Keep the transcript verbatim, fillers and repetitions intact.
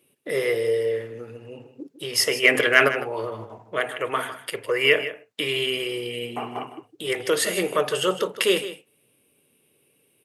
eh, y seguía entrenando como, bueno, lo más que podía. Y, y entonces, en cuanto yo toqué